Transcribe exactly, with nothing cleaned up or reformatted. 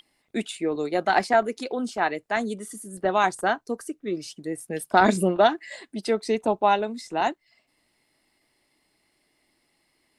üç yolu ya da aşağıdaki on işaretten yedisi sizde varsa toksik bir ilişkidesiniz tarzında birçok şey toparlamışlar.